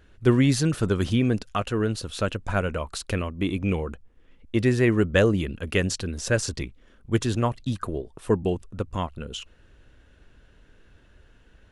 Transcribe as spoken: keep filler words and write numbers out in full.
The reason for the vehement utterance of such a paradox cannot be ignored. It is a rebellion against a necessity which is not equal for both the partners.